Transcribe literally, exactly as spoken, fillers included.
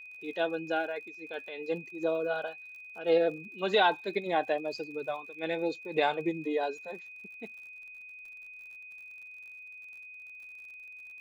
Theta बन जा रहा है, किसी का टेंजेंट थीटा हो जा रहा है। अरे मुझे आज तक नहीं आता है, मैं सच बताऊं तो मैंने उस पर ध्यान भी नहीं दिया आज तक।